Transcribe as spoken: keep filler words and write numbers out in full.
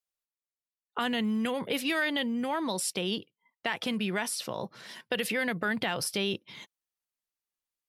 On a norm, if you're in a normal state, that can be restful. But if you're in a burnt out state,